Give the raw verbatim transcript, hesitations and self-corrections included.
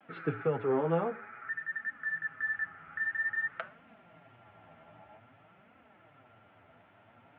Is the filter on now?